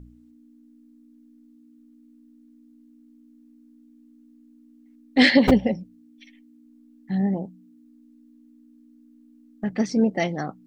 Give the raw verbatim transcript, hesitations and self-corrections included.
はい。私みたいな